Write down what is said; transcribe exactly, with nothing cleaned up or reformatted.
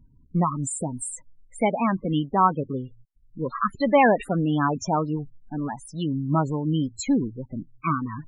Nonsense, said Anthony doggedly. You'll have to bear it from me, I tell you, unless you muzzle me too with an Anna.